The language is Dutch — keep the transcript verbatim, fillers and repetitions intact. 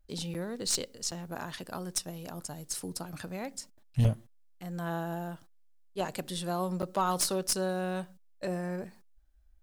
ingenieur. Dus ze, ze hebben eigenlijk alle twee altijd fulltime gewerkt. Ja. En uh, ja, ik heb dus wel een bepaald soort uh, uh,